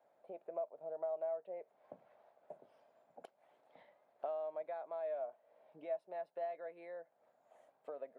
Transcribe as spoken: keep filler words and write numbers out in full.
tape them up with one hundred mile an hour tape. Um, I got my uh, gas mask bag right here for the